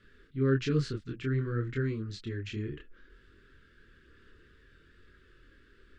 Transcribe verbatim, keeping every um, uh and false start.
You are Joseph, the dreamer of dreams, dear Jude.